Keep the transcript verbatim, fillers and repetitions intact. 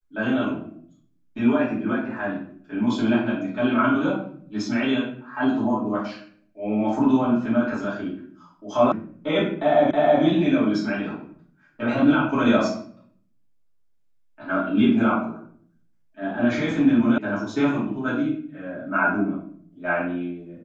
لغينا نقط. دلوقتي دلوقتي حالا في الموسم اللي احنا بنتكلم عنه ده، الاسماعيلي حالته برضه وحشه، ومفروض هو في المركز الاخير وخلاص. ابقى قابلني لو الاسماعيلي هبط. طب احنا بنلعب كوره ليه اصلا؟ احنا ليه بنلعب كوره؟ آه، انا شايف ان المنافسه التنافسيه في البطوله دي آه، معدومه يعني.